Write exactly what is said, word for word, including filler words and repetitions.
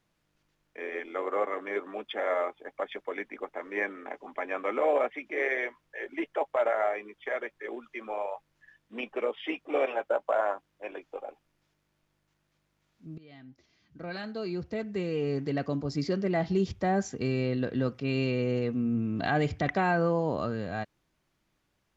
eh, logró reunir muchos espacios políticos también acompañándolo, así que eh, listos para iniciar este último microciclo en la etapa electoral. Bien. Rolando, y usted de, de la composición de las listas, eh, lo, lo que mm, ha destacado eh,